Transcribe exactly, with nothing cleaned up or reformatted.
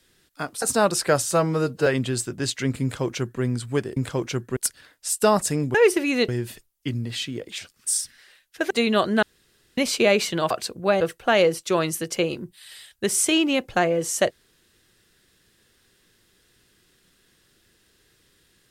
Let's now discuss some of the dangers that this drinking culture brings with it. In culture brings, starting with, those of you that, with initiations. For those who do not know, initiation of when of players joins the team. The senior players set